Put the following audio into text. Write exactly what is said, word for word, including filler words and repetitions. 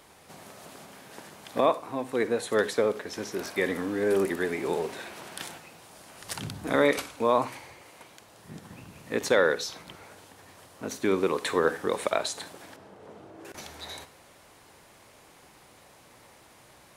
Well, hopefully this works out because this is getting really, really old. Alright, well, it's ours. Let's do a little tour real fast.